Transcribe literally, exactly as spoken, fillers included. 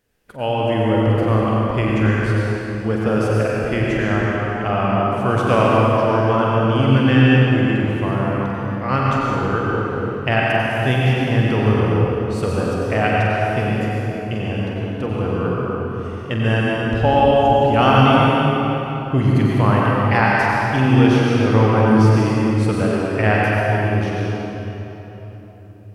All of you who have become patrons with us at Patreon. Uh, first off, Jorman Niemanen, who you can find on Twitter at Think and Deliver. So that's at Think and Deliver. And then Paul Fiani, who you can find at English Romanisti. So that is at English